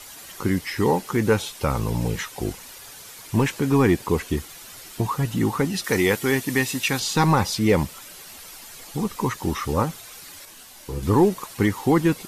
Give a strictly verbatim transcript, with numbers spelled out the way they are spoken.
крючок и достану мышку. Мышка говорит кошке: уходи, уходи скорее, а то я тебя сейчас сама съем. Вот кошка ушла. Вдруг приходит